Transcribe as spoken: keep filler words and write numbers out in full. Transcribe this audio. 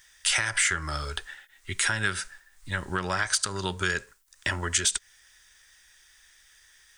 capture mode. You kind of, you know, relaxed a little bit, and we're just